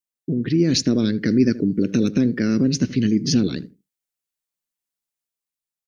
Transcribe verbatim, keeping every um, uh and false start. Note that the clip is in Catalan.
Hongria estava en camí de completar la tanca abans de finalitzar l'any.